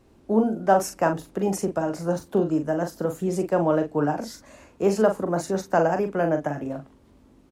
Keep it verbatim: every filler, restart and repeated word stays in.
Un dels camps principals d'estudi de l'astrofísica moleculars és la formació estel·lar i planetària.